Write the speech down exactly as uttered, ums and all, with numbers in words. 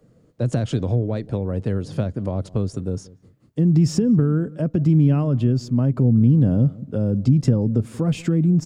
That's actually the whole white pill right there, is the fact that Vox posted this. In December, epidemiologist Michael Mina uh, detailed the frustrating